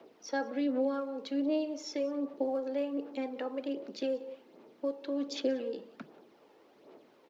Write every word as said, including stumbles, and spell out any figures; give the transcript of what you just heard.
Sabri Wang, Junie Singh, Ho Ling, and Dominic J. Ottuchiri.